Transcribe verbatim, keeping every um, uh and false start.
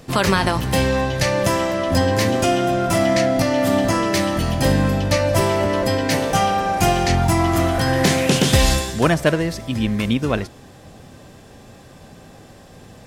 Formado. Buenas tardes y bienvenido al